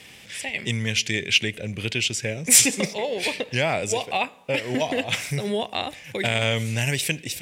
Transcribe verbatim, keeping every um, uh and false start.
Same. In mir ste- schlägt ein britisches Herz. Oh. Ja, also. Wow. Äh, wow. wow. Ähm, nein, aber ich finde, ich,